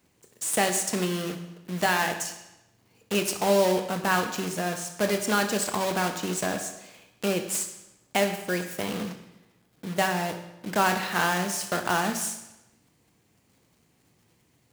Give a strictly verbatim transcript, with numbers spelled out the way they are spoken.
says to me that it's all about Jesus, but it's not just all about Jesus. It's everything that God has for us